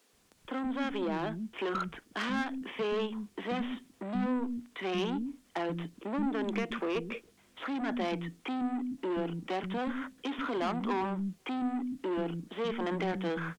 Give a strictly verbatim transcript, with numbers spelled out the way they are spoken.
Transavia, vlucht H V zes nul twee uit London Gatwick, schematijd tien uur dertig, is geland om tien uur zevenendertig.